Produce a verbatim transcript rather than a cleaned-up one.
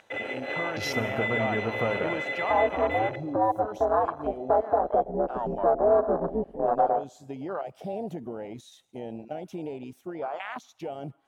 Encouraging him, God. It was John Coffey who first made me aware of Al Martin, and that was the year I came to Grace in nineteen eighty-three. I asked John,